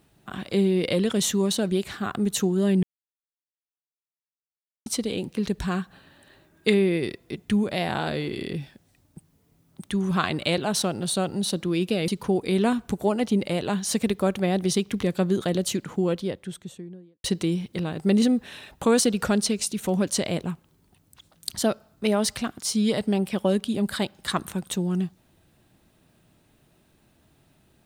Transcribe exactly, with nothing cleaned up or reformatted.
øh, alle ressourcer, og vi ikke har metoder endnu til det enkelte par. Øh, du er... Øh, du har en alder sådan og sådan, så du ikke er i risiko, eller på grund af din alder, så kan det godt være, at hvis ikke du bliver gravid relativt hurtigt, at du skal søge noget hjælp til det, eller at man ligesom prøver at sætte i kontekst i forhold til alder. Så vil jeg også klart sige, at man kan rådgive omkring kramfaktorerne.